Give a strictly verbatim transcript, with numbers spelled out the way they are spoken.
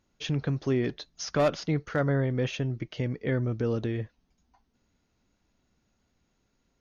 Mission complete, Scott's new primary mission became air mobility.